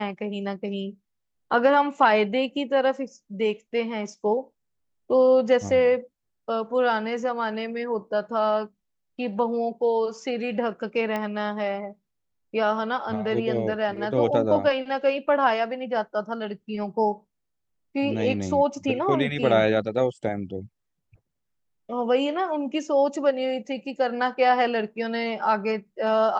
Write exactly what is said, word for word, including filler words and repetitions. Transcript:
है कहीं ना कहीं। अगर हम फायदे की तरफ इस, देखते हैं इसको, तो जैसे हाँ। अ, पुराने जमाने में होता था कि बहुओं को सिर ही ढक के रहना है, या है ना हाँ अंदर ये ही तो अंदर रहना ये है, तो तो होता था। उनको कहीं ना कहीं पढ़ाया भी नहीं जाता था लड़कियों को। कि नहीं एक नहीं, सोच थी ना बिल्कुल ही नहीं उनकी। पढ़ाया जाता था उस टाइम तो। हाँ, वही ना उनकी सोच बनी हुई थी कि करना क्या है लड़कियों ने आगे, अ,